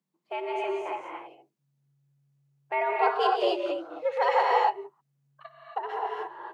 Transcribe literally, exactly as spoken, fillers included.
Si es necesario. Pero un poquitico.